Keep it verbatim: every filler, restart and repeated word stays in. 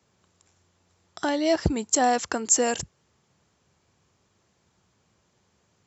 олег митяев концерт